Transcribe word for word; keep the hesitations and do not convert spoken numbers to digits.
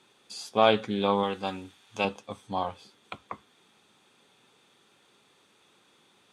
slightly lower than that of Mars.